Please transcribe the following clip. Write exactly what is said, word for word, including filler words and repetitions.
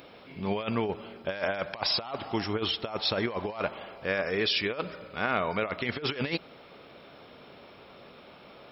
no ano é, passado, cujo resultado saiu agora é, este ano, né? Ou melhor, quem fez o Enem